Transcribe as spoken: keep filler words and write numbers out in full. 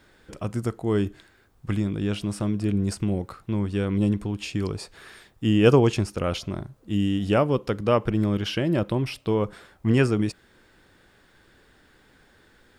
А ты такой, блин, я же на самом деле не смог, ну, я, у меня не получилось. И это очень страшно. И я вот тогда принял решение о том, что вне зависимости